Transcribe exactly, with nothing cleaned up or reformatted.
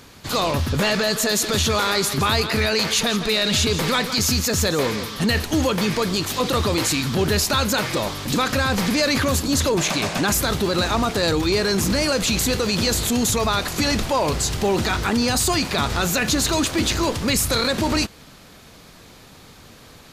V B C Specialized Bike Rally Championship dva tisíce sedm. Hned úvodní podnik v Otrokovicích bude stát za to. Dvakrát dvě rychlostní zkoušky. Na startu vedle amatérů jeden z nejlepších světových jezdců Slovák Filip Polc, Polka Ania Sojka a za českou špičku mistr republiky